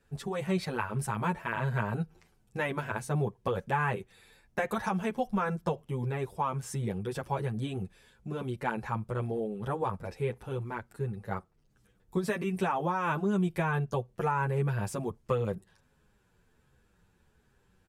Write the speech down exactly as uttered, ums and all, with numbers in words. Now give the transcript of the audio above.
ช่วยให้ฉลามสามารถหาอาหารในมหาสมุทรเปิดได้แต่ก็ทำให้พวกมันตกอยู่ในความเสี่ยงโดยเฉพาะอย่างยิ่งเมื่อมีการทำประมงระหว่างประเทศเพิ่มมากขึ้นครับคุณแซดินกล่าวว่าเมื่อมีการตกปลาในมหาสมุทรเปิด